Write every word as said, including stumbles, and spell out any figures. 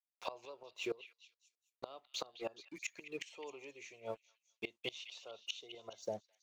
Fazla batıyor. Ne yapsam yani üç günlük su orucu düşünüyorum. yetmiş iki saat bir şey yemesen.